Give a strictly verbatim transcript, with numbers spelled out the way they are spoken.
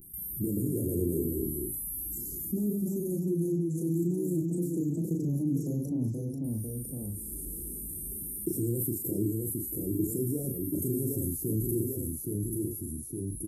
Bienvenido a la W W E. Muy buenos días, muy buenos días, muy buenos días. Señora fiscal, señora fiscal, usted ya ha tenido suficiente, suficiente, suficiente.